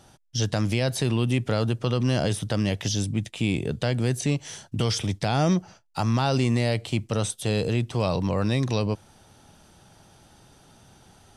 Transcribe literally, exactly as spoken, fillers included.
že tam viacej ľudí pravdepodobne, aj sú tam nejaké že zbytky tak veci, došli tam a mali nejaký proste ritual morning, lebo